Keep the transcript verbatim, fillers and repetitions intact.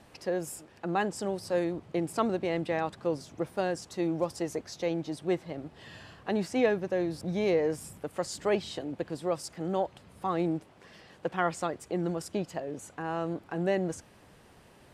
And Manson also, in some of the B M J articles, refers to Ross's exchanges with him. And you see over those years the frustration because Ross cannot find the parasites in the mosquitoes. Um, and then the